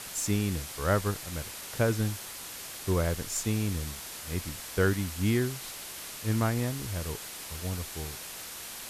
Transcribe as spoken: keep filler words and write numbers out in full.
seen in forever. I met a cousin who I haven't seen in maybe thirty years in Miami. Had a, a wonderful